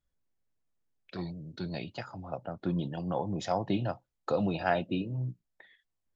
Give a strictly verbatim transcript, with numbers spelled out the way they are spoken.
tôi tôi nghĩ chắc không hợp đâu, tôi nhìn không nổi mười sáu tiếng đâu, cỡ mười hai tiếng.